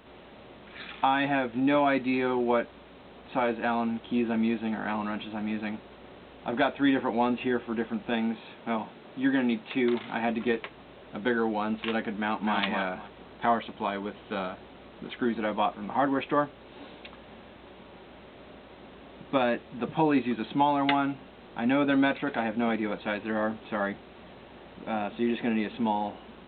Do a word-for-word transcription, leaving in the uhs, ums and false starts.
I have no idea what size Allen keys I'm using or Allen wrenches I'm using. I've got three different ones here for different things. Well, you're going to need two. I had to get a bigger one so that I could mount my uh, power supply with uh, the screws that I bought from the hardware store. But the pulleys use a smaller one. I know they're metric. I have no idea what size they are. Sorry. Uh, so you're just going to need a small